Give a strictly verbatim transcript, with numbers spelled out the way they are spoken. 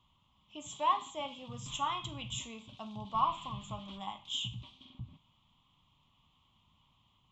His friend said he was trying to retrieve a mobile phone from the ledge.